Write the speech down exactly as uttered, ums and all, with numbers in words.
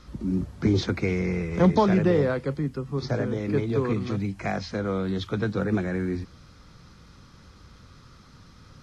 Penso che è un po' sarebbe, l'idea, capito? Forse sarebbe che meglio torna. Che giudicassero gli ascoltatori, magari